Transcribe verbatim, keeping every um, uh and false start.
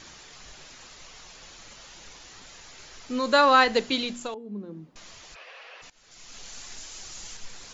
Ну давай допилиться умным.